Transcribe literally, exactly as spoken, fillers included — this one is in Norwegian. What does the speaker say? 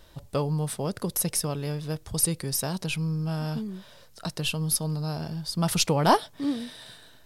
om å få et godt seksualliv på sykehuset, ettersom, mm. ettersom sånn, som jeg forstår det. Mm.